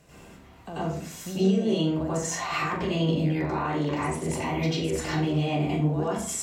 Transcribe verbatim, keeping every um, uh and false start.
of feeling what's happening in your body as this energy is coming in and what's